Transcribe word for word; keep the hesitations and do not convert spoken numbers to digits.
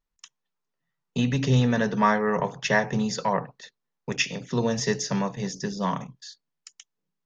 He became an admirer of Japanese art, which influenced some of his designs.